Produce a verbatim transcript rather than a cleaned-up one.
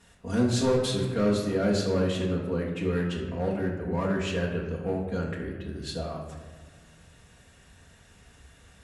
Landslips have caused the isolation of Lake George and altered the watershed of the whole country to the south.